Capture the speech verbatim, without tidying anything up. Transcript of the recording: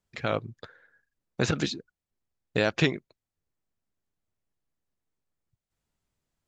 haben. Was habe ich? Ja, Pink.